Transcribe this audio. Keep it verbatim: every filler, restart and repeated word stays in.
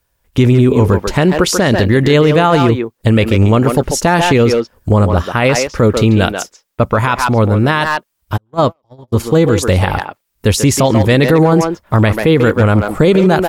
giving you over ten percent of your daily value and making wonderful pistachios one of the highest protein nuts. But perhaps more than that, I love all of the flavors they have. Their sea salt and vinegar ones are my favorite when I'm craving that